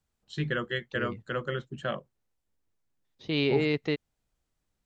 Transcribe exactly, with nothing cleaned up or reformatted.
Sí, creo que, creo, Sí, creo que lo he escuchado. sí, Uf, este.